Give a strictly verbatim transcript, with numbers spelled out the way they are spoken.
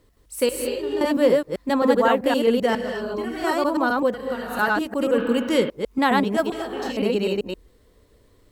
நமது வாழ்க்கையை எளிதாக சாத்தியக்கூறுகள் குறித்து நான் மிகவும் மகிழ்ச்சி அடைகிறேன்.